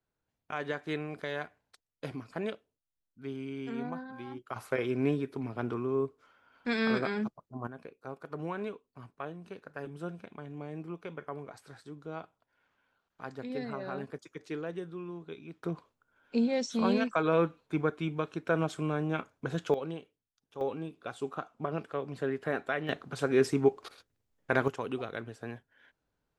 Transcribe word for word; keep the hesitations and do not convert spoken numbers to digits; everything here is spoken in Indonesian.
Ajakin kayak eh makan yuk di mah di Hmm. kafe ini gitu makan dulu. Kalau nggak Mm-mm-mm. apa kemana kayak kalau ketemuan yuk ngapain kayak ke time zone kayak main-main dulu kayak biar kamu nggak stres juga. Iya Ajakin hal-hal ya. yang kecil-kecil aja dulu kayak gitu. Iya Soalnya sih. kalau tiba-tiba kita langsung nanya, biasanya cowok nih, cowok nih gak suka banget kalau misalnya ditanya-tanya ke pas lagi sibuk. Karena aku cowok juga kan biasanya.